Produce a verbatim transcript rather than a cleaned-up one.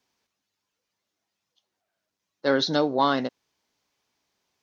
There is no wine.